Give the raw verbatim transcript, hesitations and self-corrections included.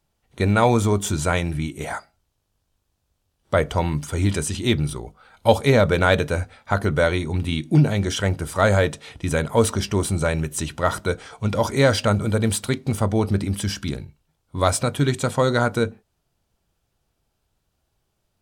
genauso zu sein wie er. Bei Tom verhielt es sich ebenso. Auch er beneidete Huckleberry um die uneingeschränkte Freiheit, die sein Ausgestoßensein mit sich brachte, und auch er stand unter dem strikten Verbot, mit ihm zu spielen. Was natürlich zur Folge hatte,